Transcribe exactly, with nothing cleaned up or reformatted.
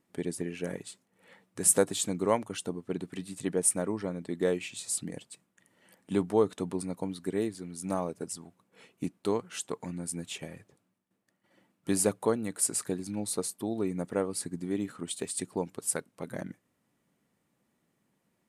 перезаряжаясь. Достаточно громко, чтобы предупредить ребят снаружи о надвигающейся смерти. Любой, кто был знаком с Грейвзом, знал этот звук и то, что он означает. Беззаконник соскользнул со стула и направился к двери, хрустя стеклом под сапогами.